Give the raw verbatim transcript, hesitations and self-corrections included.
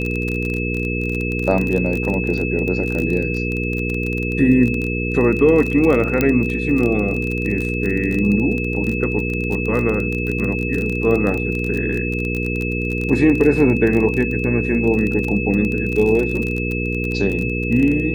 también ahí como que se pierde esa calidez. Sí, sobre todo aquí en Guadalajara hay muchísimo este hindú, ahorita por, por toda la tecnología, todas las este, pues sí, empresas de tecnología que están haciendo microcomponentes y todo eso. Sí. Y